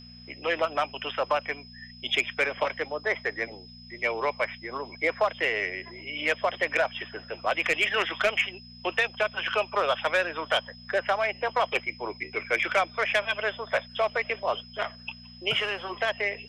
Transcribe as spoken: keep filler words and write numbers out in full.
Noi n-am putut să batem nici experiențe foarte modeste din, din Europa și din lume. E foarte, e foarte grav ce se întâmplă. Adică nici nu jucăm și putem să jucăm prost, dar să avem rezultate. Că s-a mai întâmplat pe timpul lui Pintur, că jucam prost și aveam rezultate. Sau pe timpul altul. Da. Nici rezultate